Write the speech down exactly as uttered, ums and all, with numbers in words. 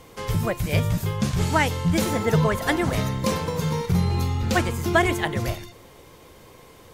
What's this? Why, this is a little boy's underwear. Why, this is Butter's underwear.